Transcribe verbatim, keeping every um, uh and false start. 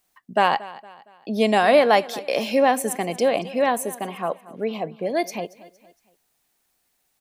But, you know, like, who else is going to do it? And who else is going to help rehabilitate